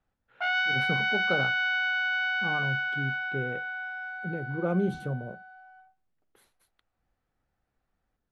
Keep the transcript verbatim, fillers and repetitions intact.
でそこからあの聞いて、ね、グラミー賞も